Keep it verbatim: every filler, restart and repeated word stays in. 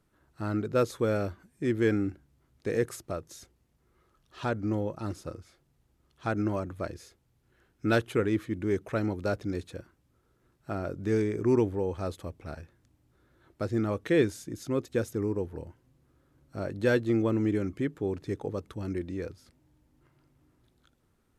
And that's where even the experts had no answers, had no advice. Naturally, if you do a crime of that nature, uh, the rule of law has to apply. But in our case, it's not just the rule of law. Uh, judging one million people will take over two hundred years.